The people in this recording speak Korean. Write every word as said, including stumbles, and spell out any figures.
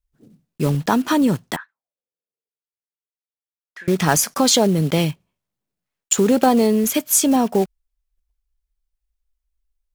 영 딴판이었다. 둘 다 수컷이었는데 조르바는 새침하고